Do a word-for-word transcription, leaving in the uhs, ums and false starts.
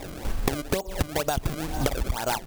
untuk menyebabkan bersarat.